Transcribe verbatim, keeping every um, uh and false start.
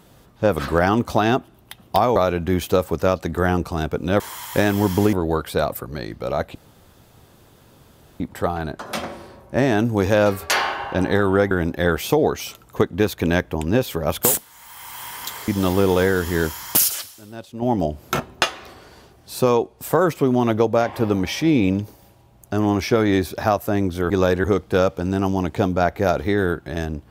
have a ground clamp. I try to do stuff without the ground clamp. It never, and we're believer works out for me, but I keep trying it. And we have an air regulator and air source. Quick disconnect on this rascal. Feeding a little air here, and that's normal. So first we want to go back to the machine. I want to show you how things are regulator hooked up, and then I want to come back out here and